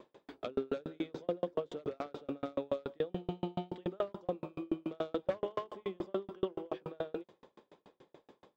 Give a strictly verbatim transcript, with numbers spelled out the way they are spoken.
الذي خلق سبع سماوات طباقا ما ترى في خلق الرحمن